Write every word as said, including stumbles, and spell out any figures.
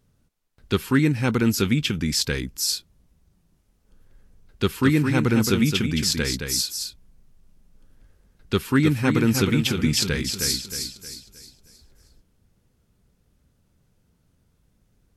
The free inhabitants of each of these states. The free inhabitants of each of these states. The free inhabitants of each of these states.